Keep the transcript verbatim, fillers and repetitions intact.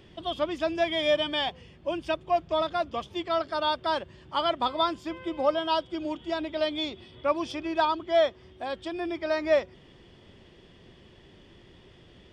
तो सभी संदेह के घेरे में उन सबको तोड़कर ध्वस्तीकरण कराकर अगर भगवान शिव की भोलेनाथ की मूर्तियां निकलेंगी, प्रभु श्री राम के चिन्ह निकलेंगे,